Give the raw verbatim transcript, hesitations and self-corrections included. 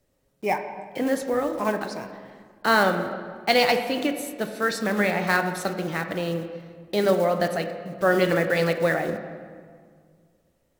Yeah. In this world. one hundred percent. Um, and I think it's the first memory I have of something happening in the world that's like burned into my brain, like where I